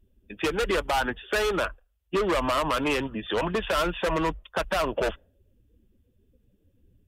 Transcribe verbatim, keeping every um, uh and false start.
nti me de ba no say na yewura ma ama na N B C om de san sem no kata nko